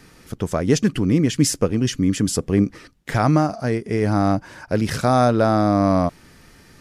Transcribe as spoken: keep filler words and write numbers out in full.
התופעה. יש נתונים, יש מספרים רשמיים שמספרים כמה ההליכה ל...